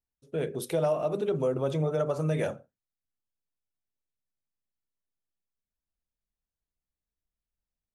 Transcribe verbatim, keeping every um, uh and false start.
उस पे उसके अलावा अबे तुझे बर्ड वॉचिंग वगैरह पसंद है क्या?